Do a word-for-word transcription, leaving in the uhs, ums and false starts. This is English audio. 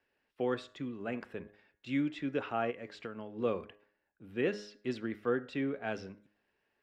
Forced to lengthen due to the high external load. This is referred to as an